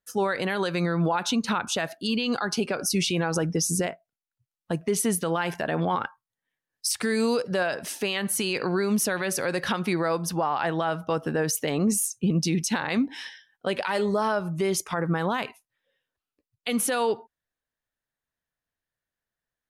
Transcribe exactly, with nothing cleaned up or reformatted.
floor in our living room, watching Top Chef, eating our takeout sushi. And I was like, this is it. Like, this is the life that I want. Screw the fancy room service or the comfy robes. While I love both of those things in due time, like, I love this part of my life. And so